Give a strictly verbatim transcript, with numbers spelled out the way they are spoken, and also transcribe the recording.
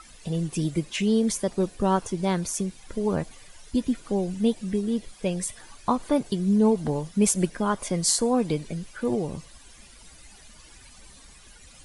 And indeed the dreams that were brought to them seemed poor, pitiful, make-believe things, often ignoble, misbegotten, sordid, and cruel.